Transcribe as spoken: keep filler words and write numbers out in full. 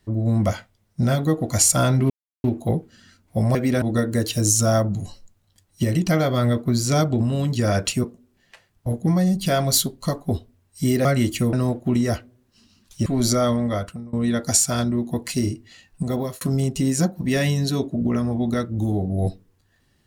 gumba n'agwa ku kasanduuko omwabira bugagga kya zaabu. Yali talabanga ku zaabu mungi atyo. Okumanya kyamusukkako era ali ekyo n'okulya. Yafuuzaawo ng'atunuulira kasanduuko ke nga bw'afumiitiriza ku byayinza okugula mu bugagga obwo.